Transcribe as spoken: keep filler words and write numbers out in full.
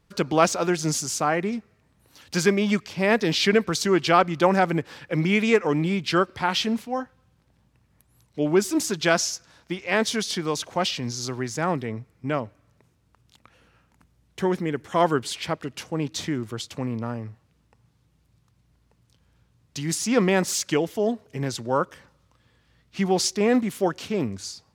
to bless others in society? Does it mean you can't and shouldn't pursue a job you don't have an immediate or knee-jerk passion for? Well, wisdom suggests the answers to those questions is a resounding no. Turn with me to Proverbs chapter twenty-two, verse twenty-nine. Do you see a man skillful in his work? He will stand before kings.